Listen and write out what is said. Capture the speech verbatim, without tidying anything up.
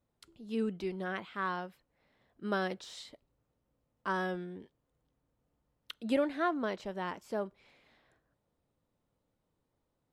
you do not have much, um, you don't have much of that. So